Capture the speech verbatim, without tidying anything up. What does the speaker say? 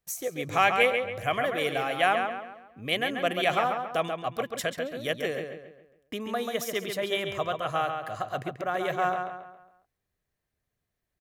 अस्य विभागे भ्रमणवेलायां मेनन्वर्यः तम् अपृच्छत् यत् तिम्मय्यस्य विषये भवतः कः अभिप्रायः?